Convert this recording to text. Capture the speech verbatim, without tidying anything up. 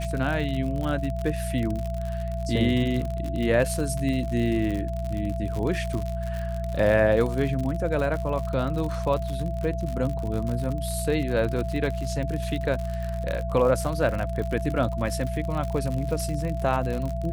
né, e uma de perfil. E, e essas de, de, de, de rosto, é, eu vejo muita galera colocando fotos em preto e branco, mas eu não sei, eu tiro aqui, sempre fica é, coloração zero, né, porque é preto e branco, mas sempre fica uma coisa muito acinzentada, eu não curto